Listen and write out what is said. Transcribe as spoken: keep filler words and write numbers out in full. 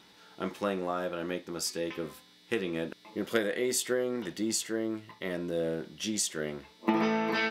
I'm playing live and I make the mistake of hitting it. You're going to play the A string, the D string, and the G string.